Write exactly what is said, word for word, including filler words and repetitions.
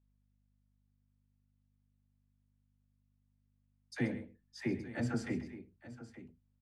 Sí, sí, eso sí, eso sí.